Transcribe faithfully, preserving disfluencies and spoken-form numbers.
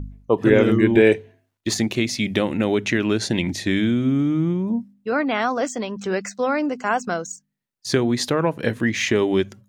Hope you're having a good day. Just in case you don't know what you're listening to... You're now listening to Exploring the Cosmos. So we start off every show with